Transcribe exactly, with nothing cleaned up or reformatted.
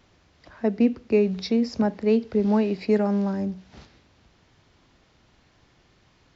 хабиб гейджи смотреть прямой эфир онлайн